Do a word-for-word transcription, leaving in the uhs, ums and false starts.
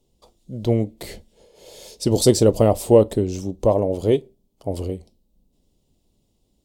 Donc, c'est pour ça que c'est la première fois que je vous parle en vrai. En vrai.